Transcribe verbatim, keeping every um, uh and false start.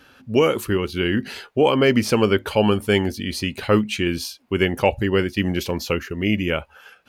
work for you to do, what are maybe some of the common things that you see coaches within copy, whether it's even just on social media,